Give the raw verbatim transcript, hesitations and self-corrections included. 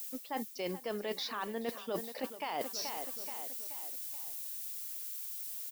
plentyn gymryd rhan yn y clwb criced.